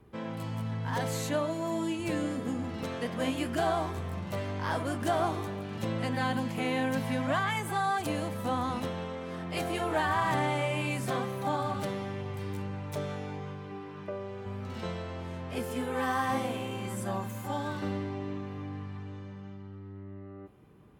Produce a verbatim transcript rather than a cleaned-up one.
I'll show you that where you go, I will go. And I don't care if you rise or you fall, if you rise or fall, if you rise or fall.